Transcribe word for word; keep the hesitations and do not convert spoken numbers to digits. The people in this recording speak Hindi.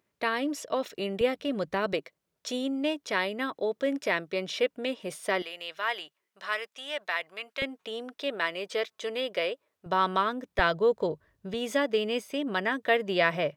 टाइम्स ऑफ़ इंडिया के मुताबिक, चीन ने चाइना ओपन चैंपियनशिप में हिस्सा लेने वाली, भारतीय बैडमिंटन टीम के मैनेजर चुने गए बामांग तागो को, वीज़ा देने से मना कर दिया है.